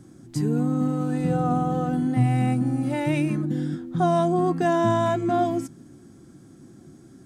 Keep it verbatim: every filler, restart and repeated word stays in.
To your name, oh God, most